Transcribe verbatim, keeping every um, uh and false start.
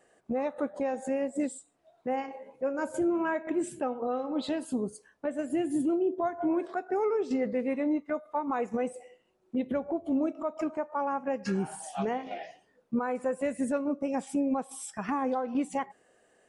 né? Porque às vezes, né, eu nasci num lar cristão, amo Jesus, mas às vezes não me importo muito com a teologia, deveria me preocupar mais, mas me preocupo muito com aquilo que a palavra diz, né? Mas às vezes eu não tenho assim umas, ai, olha, isso é